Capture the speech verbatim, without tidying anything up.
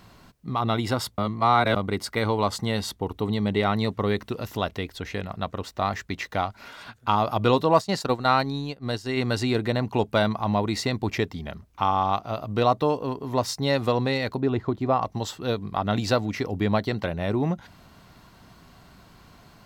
Analýza má britského vlastně sportovně mediálního projektu Athletic, což je naprostá špička. A, a bylo to vlastně srovnání mezi, mezi Jürgenem Kloppem a Mauriciem Pochettínem. A byla to vlastně velmi jakoby lichotivá atmosf- analýza vůči oběma těm trenérům.